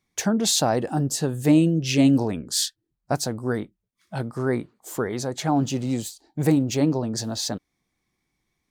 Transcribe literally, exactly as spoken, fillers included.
turned aside unto vain janglings. That's a great, a great phrase. I challenge you to use vain janglings in a sentence.